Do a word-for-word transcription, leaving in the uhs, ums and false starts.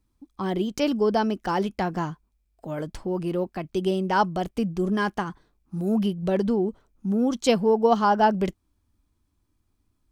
ಆ ರಿಟೇಲ್ ಗೋದಾಮಿಗ್ ಕಾಲಿಟ್ಟಾಗ ಕೊಳ್ತ್‌ಹೋಗಿರೋ ಕಟ್ಟಿಗೆಯಿಂದ ಬರ್ತಿದ್ ದುರ್ನಾತ ಮೂಗಿಗ್ ಬಡ್ದು ಮೂರ್ಛೆ ಹೋಗೋ ಹಾಗಾಗ್ಬಿಡ್ತು.